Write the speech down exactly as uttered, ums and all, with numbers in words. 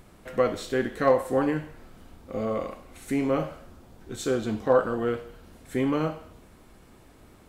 by the state of California, uh, FEMA, it says in partner with FEMA